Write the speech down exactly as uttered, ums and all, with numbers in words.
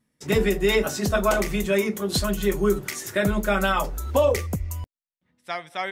D V D, assista agora o vídeo aí, produção de D J Ruivo, se inscreve no canal. Pou! Salve, salve!